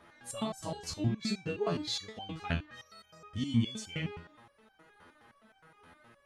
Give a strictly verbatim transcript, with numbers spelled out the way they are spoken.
杂草丛生的乱世荒滩。一年前，